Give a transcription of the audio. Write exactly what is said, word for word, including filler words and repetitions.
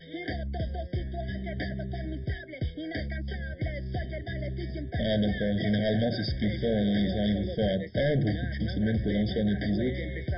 Ah, donc euh, généralement c'est ce qu'il fait, ils arrivent à faire après, donc effectivement pour l'ancien épisode.